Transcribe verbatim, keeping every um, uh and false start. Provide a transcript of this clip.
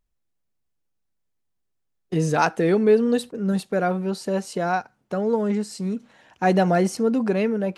Exato, eu mesmo não, esp- não esperava ver o C S A tão longe assim, ainda mais em cima do Grêmio, né?